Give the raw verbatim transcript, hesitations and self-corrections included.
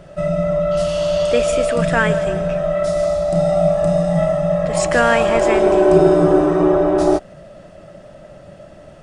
This is what I think. The sky has ended.